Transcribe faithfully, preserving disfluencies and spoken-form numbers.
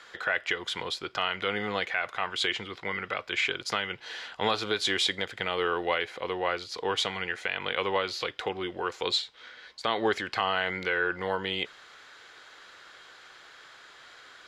I crack jokes most of the time. Don't even like have conversations with women about this shit. It's not even, unless if it's your significant other or wife, otherwise it's, or someone in your family, otherwise it's like totally worthless. It's not worth your time. They're normie.